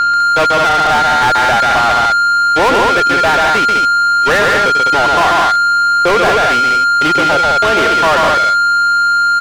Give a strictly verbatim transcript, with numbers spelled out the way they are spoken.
Won't sit in the back seat, rare if it's a small car. So that seat, and you can have plenty of car